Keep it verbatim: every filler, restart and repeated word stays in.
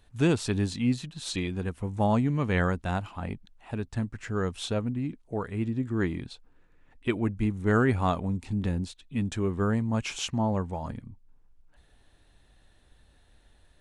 This, it is easy to see that if a volume of air at that height had a temperature of seventy or eighty degrees, it would be very hot when condensed into a very much smaller volume.